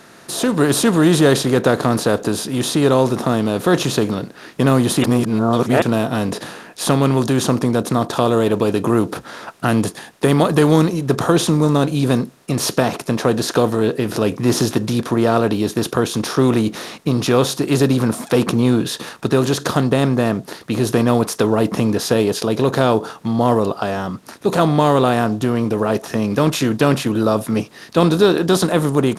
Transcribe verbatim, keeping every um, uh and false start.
Super, it's super easy actually to get that concept. Is you see it all the time. Uh, virtue signaling. You know, you see it on all the internet, and someone will do something that's not tolerated by the group, and they might, they won't. The person will not even inspect and try to discover if like this is the deep reality. Is this person truly unjust? Is it even fake news? But they'll just condemn them because they know it's the right thing to say. It's like, look how moral I am. Look how moral I am doing the right thing. Don't you? Don't you love me? Don't? Doesn't everybody